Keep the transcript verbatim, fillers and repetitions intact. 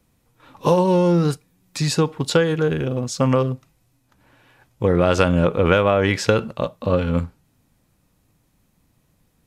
Åh, de er så brutale, og sådan noget. Hvor det var sådan, hvad var vi ikke selv? Og, og,